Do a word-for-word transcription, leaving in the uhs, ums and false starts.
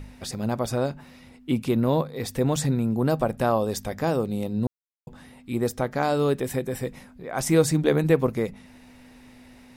la semana pasada y que no estemos en ningún apartado destacado, ni en nuevo y destacado, etcétera, etcétera. Ha sido simplemente porque